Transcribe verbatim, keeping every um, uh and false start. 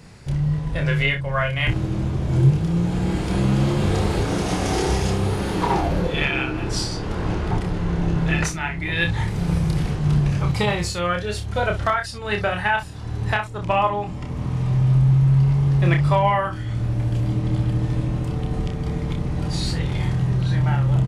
in the vehicle right now. Yeah, that's, that's not good. Okay, so I just put approximately about half, half the bottle in the car. Let's see, zoom out a little.